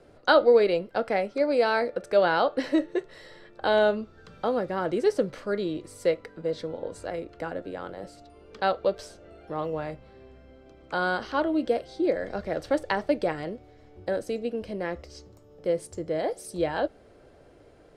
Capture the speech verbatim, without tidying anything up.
Oh, we're waiting. Okay, here we are. Let's go out. um, oh my god, these are some pretty sick visuals, I gotta be honest. Oh, whoops. Wrong way. Uh, how do we get here? Okay, let's press F again. And let's see if we can connect this to this. Yep.